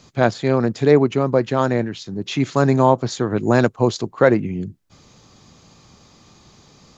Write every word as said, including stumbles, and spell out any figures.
Passione, and today we're joined by John Anderson, the Chief Lending Officer of Atlanta Postal Credit Union.